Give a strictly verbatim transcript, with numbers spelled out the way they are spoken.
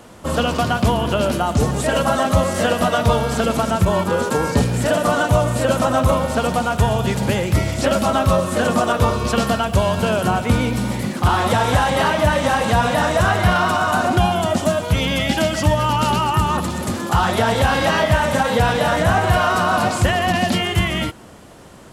C'est le fandango de l'amour, c'est le fandango, c'est le fandango, c'est le fandango de Beauvau. C'est le fandango, c'est le fandango, c'est le fandango du pays. C'est le fandango, c'est le fandango, c'est le fandango de la vie. Aïe aïe aïe aïe aïe aïe aïe aïe aïe aïe, notre cri de joie. Aïe aïe aïe aïe aïe aïe aïe aïe aïe.